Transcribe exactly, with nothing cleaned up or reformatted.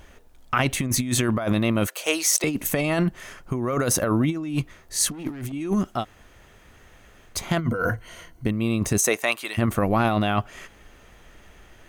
iTunes user by the name of K-State Fan, who wrote us a really sweet review. Uh, September. Been meaning to say thank you to him for a while now.